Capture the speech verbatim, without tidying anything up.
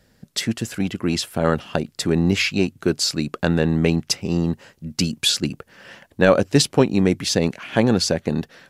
two to three degrees Fahrenheit to initiate good sleep and then maintain deep sleep. Now, at this point, you may be saying, hang on a second,